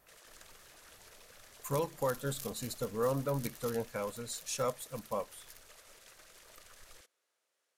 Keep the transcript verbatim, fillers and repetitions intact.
Frog Quarters consist of run-down Victorian houses, shops and pubs.